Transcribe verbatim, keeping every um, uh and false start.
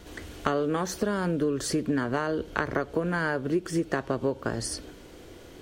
El nostre endolcit Nadal arracona abrics i tapaboques.